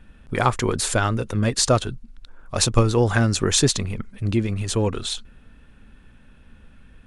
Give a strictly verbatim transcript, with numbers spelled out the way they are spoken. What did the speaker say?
We afterwards found that the mate stuttered. I suppose all hands were assisting him in giving his orders.